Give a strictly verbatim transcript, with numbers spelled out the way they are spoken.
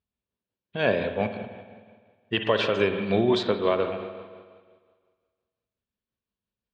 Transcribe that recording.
É, é bom. E pode fazer música do lado.